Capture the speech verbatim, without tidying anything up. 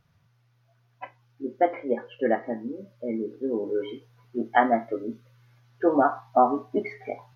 Le patriarche de la famille est le zoologiste et anatomiste Thomas Henry Huxley.